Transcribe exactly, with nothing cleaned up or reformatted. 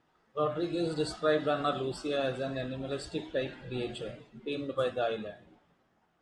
Rodriguez described Ana Lucia as an animalistic type creature, tamed by the island.